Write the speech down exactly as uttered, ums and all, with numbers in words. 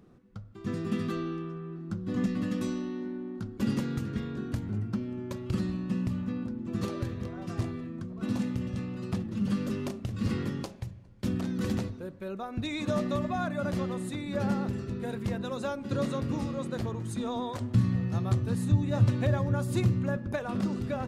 Pepe el bandido, todo el barrio le conocía, que hervía de los antros oscuros de corrupción. La amante suya era una simple pelandusca